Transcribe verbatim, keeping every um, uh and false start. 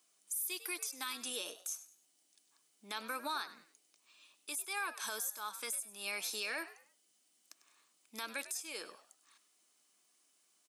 Secret ninety-eight. Number one. Is there a post office near here? Number two.